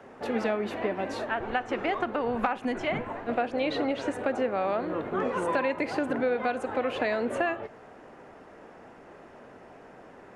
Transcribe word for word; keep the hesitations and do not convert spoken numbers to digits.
udział i śpiewać. A dla Ciebie to był ważny dzień? Ważniejszy niż się spodziewałam. Historie tych sióstr były bardzo poruszające.